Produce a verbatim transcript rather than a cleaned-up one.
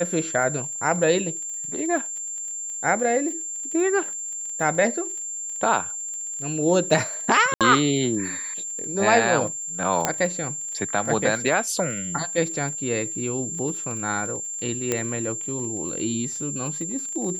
é fechado. Abra ele. Diga. Abra ele. Diga. Tá aberto? Tá. Vamos outra. Ih, não vai, não. Não. A questão. Você tá mudando de assunto. A questão aqui é que o Bolsonaro, ele é melhor que o Lula. E isso não se discute.